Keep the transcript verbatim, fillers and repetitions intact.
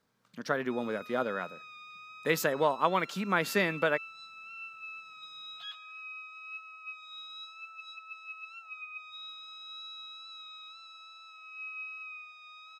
Or try to do one without the other, rather. They say, well, I want to keep my sin, but I...